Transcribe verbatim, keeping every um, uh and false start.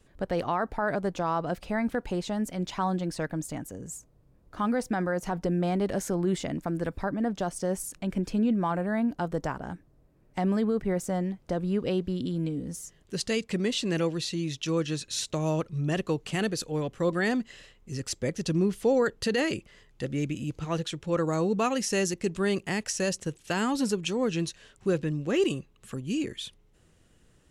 but they are part of the job of caring for patients in challenging circumstances. Congress members have demanded a solution from the Department of Justice and continued monitoring of the data. Emily Wu Pearson, W A B E News. The state commission that oversees Georgia's stalled medical cannabis oil program is expected to move forward today. W A B E politics reporter Raul Bali says it could bring access to thousands of Georgians who have been waiting for years.